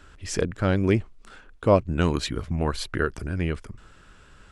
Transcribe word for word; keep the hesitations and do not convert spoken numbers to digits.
he said kindly. God knows you have more spirit than any of them.